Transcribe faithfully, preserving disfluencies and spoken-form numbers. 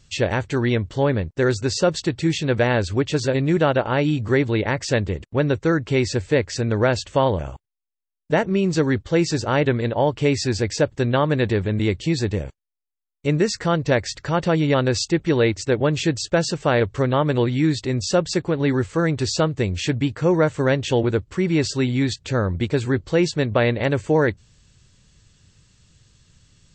after re-employment there is the substitution of as, which is a inudata, that is gravely accented, when the third case affix and the rest follow. That means a replaces item in all cases except the nominative and the accusative. In this context, Katayana stipulates that one should specify a pronominal used in subsequently referring to something should be co-referential with a previously used term because replacement by an anaphoric